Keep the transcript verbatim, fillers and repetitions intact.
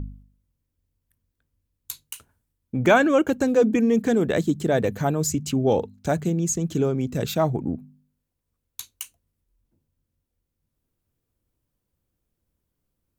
Ganuwar katangar birnin Kano da ake kira da Kano City Wall ta kai nisan kilomita sha hudu.